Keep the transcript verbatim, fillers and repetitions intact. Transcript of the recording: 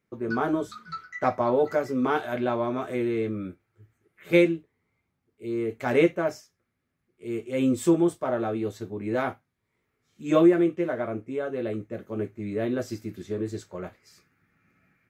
de manos, tapabocas, ma, lavama, eh, gel, eh, caretas eh, e insumos para la bioseguridad. Y obviamente la garantía de la interconectividad en las instituciones escolares.